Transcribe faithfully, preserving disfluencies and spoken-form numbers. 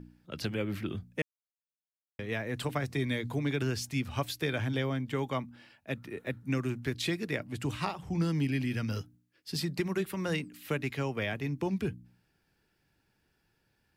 at tage med op i flyet. Ja, jeg tror faktisk, det er en komiker, der hedder Steve Hofstetter. Han laver en joke om, at, at når du bliver tjekket der, hvis du har hundrede milliliter med, så siger det må du ikke få med ind, for det kan jo være, det er en bombe.